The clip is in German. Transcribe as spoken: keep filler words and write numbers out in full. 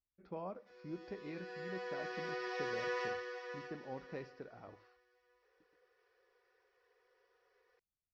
Repertoire führte er viele zeitgenössische Werke mit dem Orchester auf.